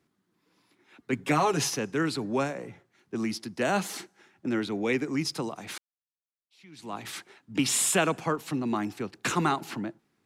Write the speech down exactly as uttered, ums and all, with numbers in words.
But God has said there is a way that leads to death, and there is a way that leads to life. Choose life. Be set apart from the minefield. Come out from it.